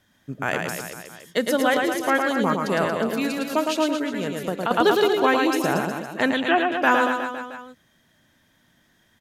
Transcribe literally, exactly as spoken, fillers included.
Vibes. It's a light, sparkling mocktail infused with functional ingredients like uplifting guayusa and balance.